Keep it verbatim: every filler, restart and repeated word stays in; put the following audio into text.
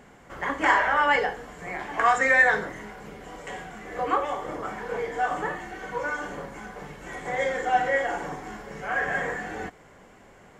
Ya, vamos a bailar. Venga, vamos a seguir bailando. ¿Cómo? Esa era.